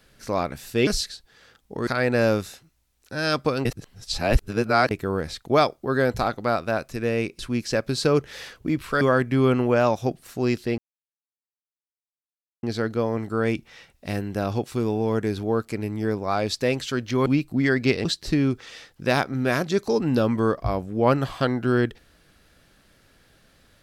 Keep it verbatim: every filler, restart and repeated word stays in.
It's a lot of fake risks, or kind of uh, putting take a risk. Well, we're going to talk about that today. This week's episode. We pray you are doing well. Hopefully things are going great, and uh, hopefully the Lord is working in your lives. Thanks for joining week. We are getting close to that magical number of one hundred